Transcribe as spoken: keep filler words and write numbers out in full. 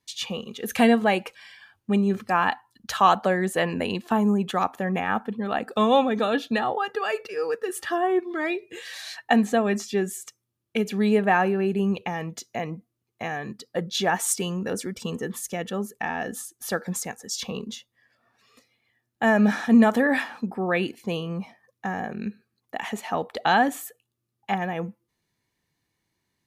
change. It's kind of like when you've got toddlers and they finally drop their nap and you're like, oh my gosh, now what do I do with this time, right? And so it's just, it's reevaluating and and and adjusting those routines and schedules as circumstances change. Um, another great thing um, that has helped us, and I